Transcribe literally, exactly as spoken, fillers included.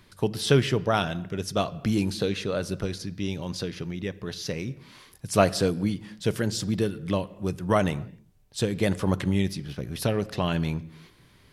It's called The Social Brand, but it's about being social as opposed to being on social media per se. It's like, so we, so for instance, we did a lot with running. So again, from a community perspective, we started with climbing.